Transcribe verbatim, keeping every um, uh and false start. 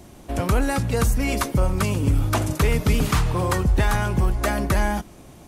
Roll up your sleeves for me, baby. Go down, go down, down.